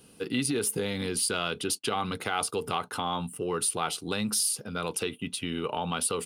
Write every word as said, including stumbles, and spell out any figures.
The easiest thing is uh, just johnmccaskill.com forward slash links, and that'll take you to all my social